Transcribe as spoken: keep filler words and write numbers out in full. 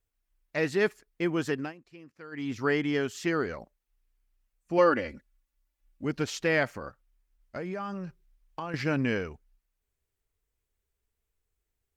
as if it was a nineteen thirties radio serial, flirting with a staffer, a young ingenue.